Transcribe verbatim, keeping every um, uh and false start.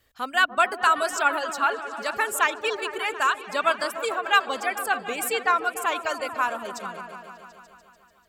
हमरा बड्ड तामस चढ़ल छल जखन साइकिल विक्रेता जबरदस्ती हमरा बजटसँ बेसी दामक साइकिल देखा रहल छल।